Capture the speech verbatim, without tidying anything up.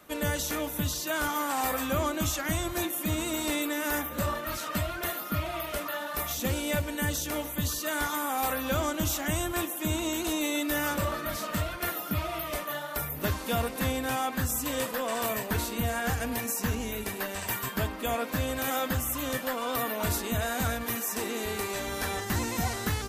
نشوف الشعر لون شعيم فينا، شيبنا شوف الشعر لون شعيم فينا، ذكرتنا بالزبر واشياء منسية، ذكرتنا بالزبر واشياء منسية.